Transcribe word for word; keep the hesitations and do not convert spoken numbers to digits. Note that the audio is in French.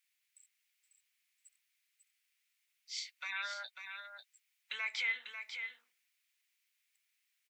Euh, euh, laquelle, laquelle?